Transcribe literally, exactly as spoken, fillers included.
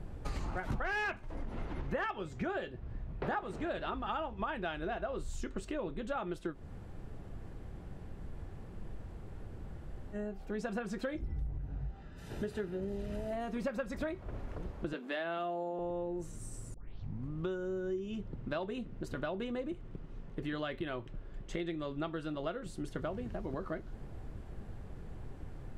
Crap, crap! That was good. That was good. I'm, I don't mind dying to that. That was super skilled. Good job, Mister Uh, three seven seven six three. Mister Uh, three seven seven six three. Was it Vels? Velby? Mister Velby, maybe? If you're like, you know, changing the numbers and the letters, Mister Velby, that would work, right?